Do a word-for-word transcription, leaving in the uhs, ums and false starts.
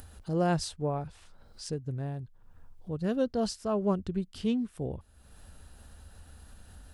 "Alas, wife," said the man, "whatever dost thou want to be king for?"